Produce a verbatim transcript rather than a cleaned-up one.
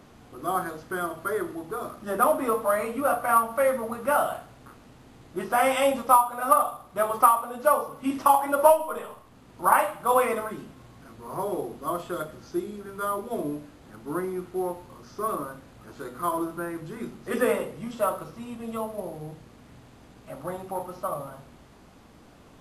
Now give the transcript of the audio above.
But thou hast found favor with God. Yeah, don't be afraid. You have found favor with God. The same angel talking to her that was talking to Joseph. He's talking to both of them. Right? Go ahead and read. And behold, thou shalt conceive in thy womb and bring forth a son, and shall call his name Jesus. It said, you shall conceive in your womb and bring forth a son,